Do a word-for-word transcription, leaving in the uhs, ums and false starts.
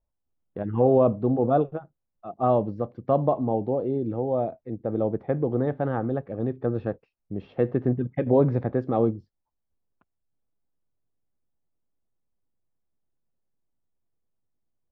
يعني هو بدون مبالغه، اه آه، بالظبط طبق موضوع ايه اللي هو انت لو بتحب اغنيه فانا هعمل لك اغاني بكذا شكل، مش حته انت بتحب ويجز فتسمع ويجز.